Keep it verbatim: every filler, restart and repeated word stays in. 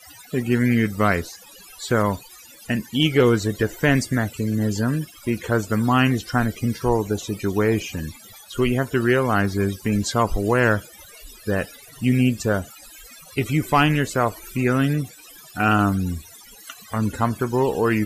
They're giving you advice. So, an ego is a defense mechanism because the mind is trying to control the situation. So what you have to realize is, being self-aware, that you need to, if you find yourself feeling um, uncomfortable, or you